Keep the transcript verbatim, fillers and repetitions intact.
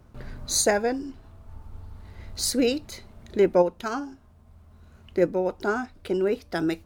seven. Sweet, le beau temps. Le beau temps qui nuit avec